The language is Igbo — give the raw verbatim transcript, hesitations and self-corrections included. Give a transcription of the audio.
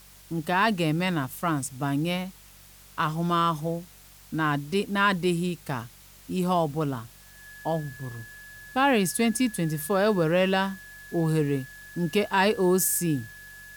nke a ga-eme na France banye ahụmahụ na-adịghị ka ihe ọbụla ọ bụrụ. Paris twenty twenty-four ewerela ohere nke I O C